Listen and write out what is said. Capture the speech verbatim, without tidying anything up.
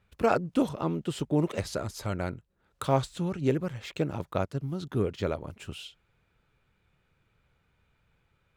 پرٛیتھ دۄہ امن تہٕ سکوٗنُک احساس ژھانٛڈان، خاص طور ییٚلہ بہٕ رش کٮ۪ن اوقاتن منٛز گٲڑۍ چلاوان چھُس۔